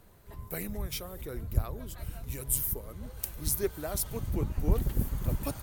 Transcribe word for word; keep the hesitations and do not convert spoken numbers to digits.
bien moins cher que le gaz. Il y a du fun. Il se déplace, pout, pout, pout. T'as pas de